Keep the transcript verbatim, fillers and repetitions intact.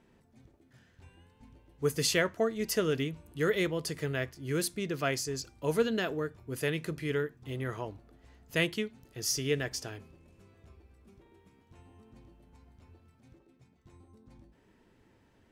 With the SharePort utility, you're able to connect U S B devices over the network with any computer in your home. Thank you, and see you next time.